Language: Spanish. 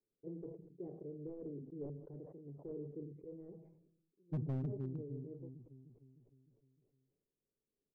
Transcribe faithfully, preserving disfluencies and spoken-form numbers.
un poquito de aprender y, y educarse mejor y solucionar. Y me